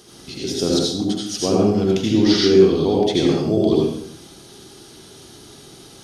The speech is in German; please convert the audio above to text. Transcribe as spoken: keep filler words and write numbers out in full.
ist das gut zweihundert Kilo schwere Raubtier am Ohren.